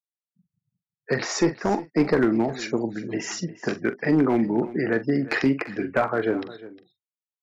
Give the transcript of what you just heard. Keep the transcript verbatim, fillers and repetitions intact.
Elle s'étend également sur les sites de Ngambo et la vieille crique de Darajani.